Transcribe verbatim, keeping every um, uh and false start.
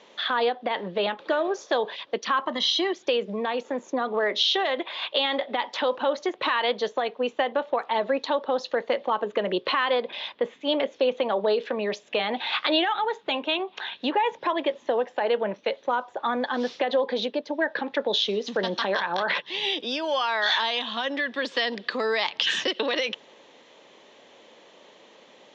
high up that vamp goes, so the top of the shoe stays nice and snug where it should, and that toe post is padded, just like we said before. Every toe post for FitFlop is going to be padded. The seam is facing away from your skin. And you know, I was thinking, you guys probably get so excited when FitFlop's on, on the schedule because you get to wear comfortable shoes for an entire hour. You are one hundred percent correct when it